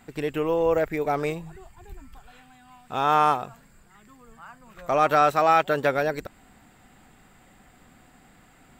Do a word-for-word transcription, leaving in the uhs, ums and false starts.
Begini dulu review kami. Ah, kalau ada salah dan jangkanya kita